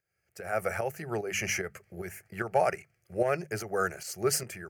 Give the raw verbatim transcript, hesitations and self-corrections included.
to have a healthy relationship with your body. One is awareness. Listen to your